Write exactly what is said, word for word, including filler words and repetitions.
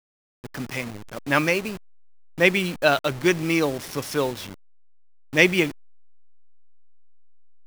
the companion cup. Now maybe, maybe uh, a good meal fulfills you. Maybe a